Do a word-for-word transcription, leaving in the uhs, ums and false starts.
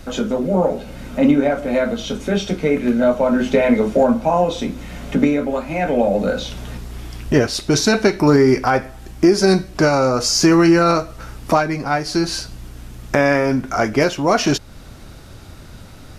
of the world, and you have to have a sophisticated enough understanding of foreign policy to be able to handle all this. Yeah, specifically, I, isn't uh, Syria fighting ISIS? And I guess Russia's